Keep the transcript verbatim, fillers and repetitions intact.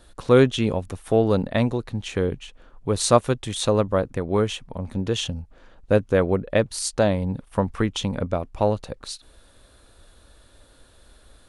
clergy of the fallen Anglican Church were suffered to celebrate their worship on condition that they would abstain from preaching about politics.